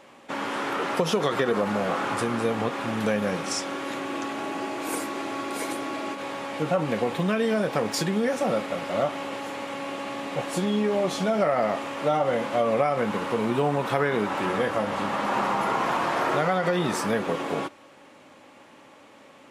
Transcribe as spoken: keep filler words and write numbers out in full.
胡椒かければもう全然問題ないです。多分ねこの隣がね多分釣り具屋さんだったのかな。釣りをしながらラーメンあのラーメンとかこのうどんを食べるっていうね感じ、なかなかいいですねここ。